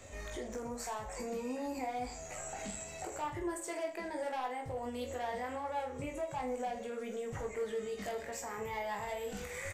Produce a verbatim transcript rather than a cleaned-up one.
जो दोनों साथ में ही है। तो काफ़ी मस्त करके नज़र आ रहे हैं पवनदीप राजन और अभी तक कांजीलाल जो भी न्यू फोटो जो निकल कर सामने आया है।